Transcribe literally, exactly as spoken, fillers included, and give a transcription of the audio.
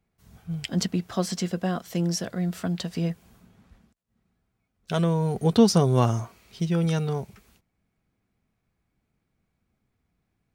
And to be positive about things that are in front of you. あのお父さんは非常にあの